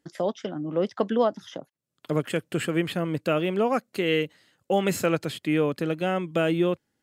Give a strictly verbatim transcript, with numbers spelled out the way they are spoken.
ההצעות שלנו לא התקבלו עד עכשיו. אבל כשהתושבים שם מתארים לא רק עומס על התשתיות, אלא גם בעיות